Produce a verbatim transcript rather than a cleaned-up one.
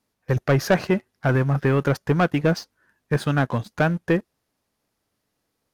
El paisaje, además de otras temáticas, es una constante